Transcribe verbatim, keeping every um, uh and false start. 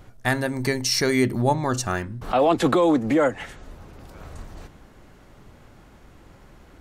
And I'm going to show you it one more time. I want to go with Björn.